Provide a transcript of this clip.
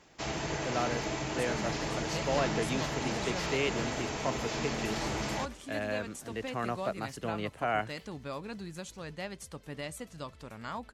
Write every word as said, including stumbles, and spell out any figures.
A lot of players are kind of spoiled. They're used to these big stadiums, these perfect pitches, um, and they turn up at Macedonia Park. U Beogradu izašlo je devetsto pedeset doktora nauka